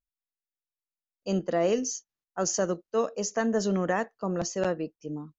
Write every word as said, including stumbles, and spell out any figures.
Entre ells, el seductor és tan deshonorat com la seva víctima.